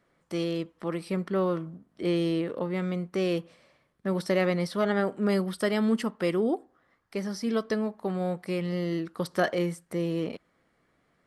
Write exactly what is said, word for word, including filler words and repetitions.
Este, por ejemplo, eh, obviamente me gustaría Venezuela, me, me gustaría mucho Perú, que eso sí lo tengo como que el costa, este,